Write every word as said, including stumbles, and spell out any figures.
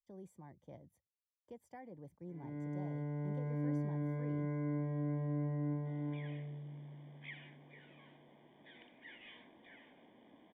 Actually smart kids. Get started with Greenlight today and get your first month free.